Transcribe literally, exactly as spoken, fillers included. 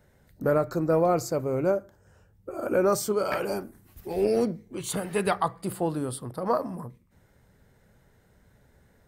merakında varsa böyle, böyle nasıl böyle, o, sende de aktif oluyorsun, tamam mı?